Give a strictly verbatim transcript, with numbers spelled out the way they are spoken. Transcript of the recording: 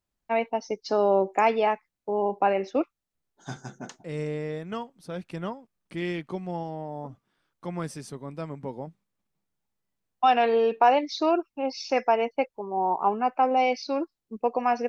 ¿Una vez has hecho kayak o paddle surf? Eh, no, ¿sabes que no? ¿Qué, cómo, cómo es eso? Contame un poco. Bueno, el paddle surf es- se parece como a una tabla de surf un poco más